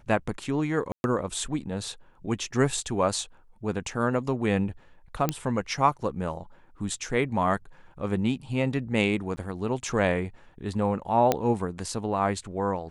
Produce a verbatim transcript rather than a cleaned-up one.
that peculiar odor of sweetness which drifts to us with a turn of the wind comes from a chocolate mill whose trademark of a neat-handed maid with her little tray is known all over the civilized world.